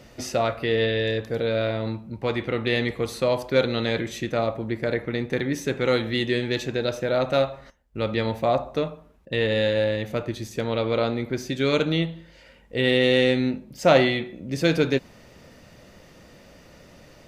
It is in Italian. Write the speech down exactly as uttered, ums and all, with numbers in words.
Mi sa che per un po' di problemi col software non è riuscita a pubblicare quelle interviste, però il video invece della serata lo abbiamo fatto e infatti ci stiamo lavorando in questi giorni. E sai, di solito